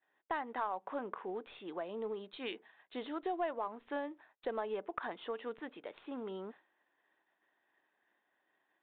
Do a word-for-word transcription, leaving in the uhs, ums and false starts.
但道困苦岂为奴一句，指出这位王孙怎么也不肯说出自己的姓名。